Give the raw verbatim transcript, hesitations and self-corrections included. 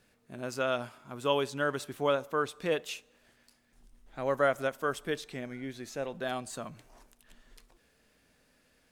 And as uh, I was always nervous before that first pitch, however, after that first pitch came, I usually settled down some.